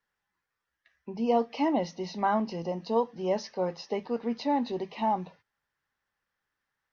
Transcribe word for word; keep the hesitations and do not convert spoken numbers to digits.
The alchemist dismounted and told the escorts they could return to the camp.